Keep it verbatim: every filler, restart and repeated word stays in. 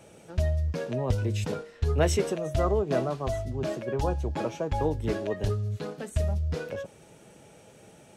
Ну, отлично. Носите на здоровье, она вас будет согревать и украшать долгие годы. Спасибо.